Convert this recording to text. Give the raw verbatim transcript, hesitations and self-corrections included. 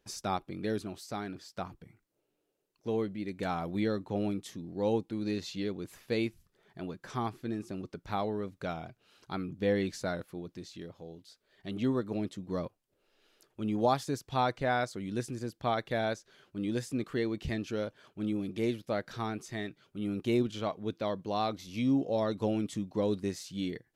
stopping. There's no sign of stopping. Glory be to God. We are going to roll through this year with faith and with confidence and with the power of God. I'm very excited for what this year holds. And you are going to grow. When you watch this podcast or you listen to this podcast, when you listen to Create with Kendra, when you engage with our content, when you engage with our blogs, you are going to grow this year.